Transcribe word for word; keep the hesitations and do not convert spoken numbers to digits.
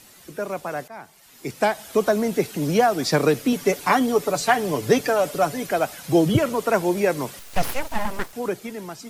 para acá. Está totalmente estudiado y se repite año tras año, década tras década, gobierno tras gobierno. Los más pobres tienen más hijos.